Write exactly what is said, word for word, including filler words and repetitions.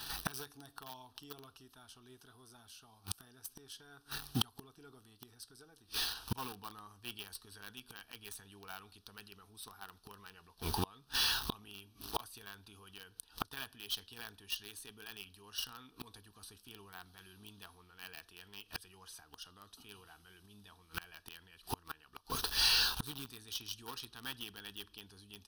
Ezeknek a kialakítása, létrehozása, fejlesztése gyakorlatilag a végéhez közeledik? Valóban a végéhez közeledik, egészen jól állunk, itt a megyében huszonhárom kormányablakunk van, ami azt jelenti, hogy a települések jelentős részéből elég gyorsan, mondhatjuk azt, hogy fél órán belül mindenhonnan el lehet érni, ez egy országos adat, fél órán belül mindenhonnan el lehet érni egy kormányablakot. Az ügyintézés is gyors, itt a megyében egyébként az ügyintézés